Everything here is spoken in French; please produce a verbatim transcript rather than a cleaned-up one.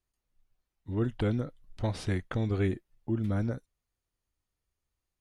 Walton pensait qu'André Ullman